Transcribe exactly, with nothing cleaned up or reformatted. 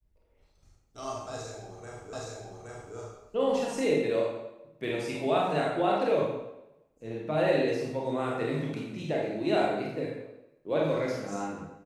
No, me parece como re aburrido, parece como re aburrido. No, ya sé, pero, pero si jugás de a cuatro, el pádel es un poco más, tenés tu pistita que cuidar, ¿viste? Igual corres una banda.